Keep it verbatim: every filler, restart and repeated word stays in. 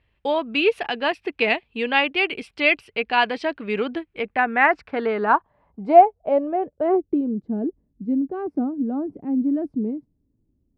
ओ बीस अगस्तकेँ United states एकादशक विरुद्ध एकटा मैच खेलयलाह जे एनमे ओहि टीम छल जिनकासँ लॉस एंजिल्समे